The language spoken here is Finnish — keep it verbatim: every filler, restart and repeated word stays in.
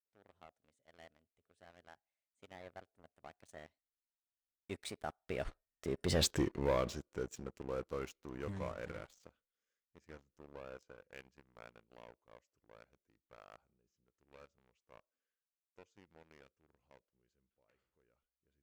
turhautumiselementti, kun sä vielä, siinä ei ole välttämättä vaikka se yksi tappio tyyppisesti. Vaan sitten, että siinä tulee toistuu joka mm. erässä. Ja sieltä tulee se ensimmäinen laukaus tulee heti päähän, niin sinne tulee semmoista tosi monia turhautumisen paikkoja. Ja sitten